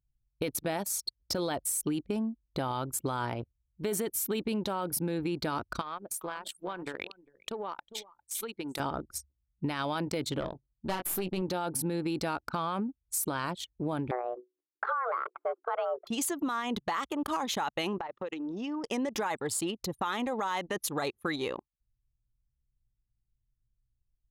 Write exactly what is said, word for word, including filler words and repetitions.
It's best to let sleeping dogs lie. Visit sleepingdogsmovie.com slash Wondery to watch Sleeping Dogs, now on digital. That's sleepingdogsmovie.com slash Wondery. CarMax is putting peace of mind back in car shopping by putting you in the driver's seat to find a ride that's right for you.